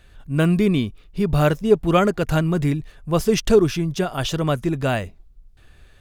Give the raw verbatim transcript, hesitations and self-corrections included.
नंदिनी ही भारतीय पुराणकथांमधील वसिष्ठ ऋषींच्या आश्रमातील गाय.